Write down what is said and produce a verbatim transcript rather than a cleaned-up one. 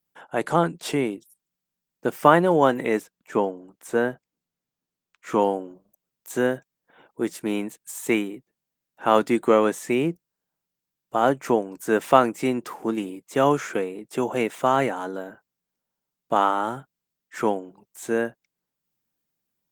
I can't cheese. The final one is 种子,种子, which means seed. How do you grow a seed? 把种子放进土里，浇水就会发芽了。把种子